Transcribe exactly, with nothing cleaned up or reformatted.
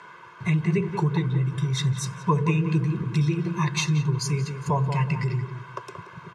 Enteric-coated medications pertain to the delayed action dosage form category.